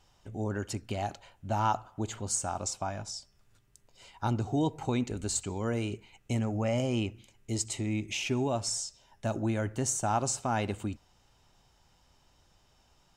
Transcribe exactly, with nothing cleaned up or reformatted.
in order to get that which will satisfy us. And the whole point of the story, in a way, is to show us that we are dissatisfied if we